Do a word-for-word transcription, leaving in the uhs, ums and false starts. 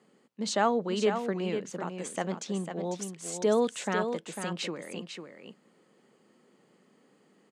Michelle waited Michelle for waited news for about, news the seventeen about the seventeen wolves, wolves still trapped still at the sanctuary. sanctuary.